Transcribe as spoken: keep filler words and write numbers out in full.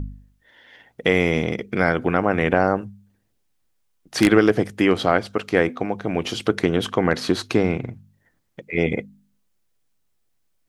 eh, de alguna manera sirve el efectivo, ¿sabes? Porque hay como que muchos pequeños comercios que, eh,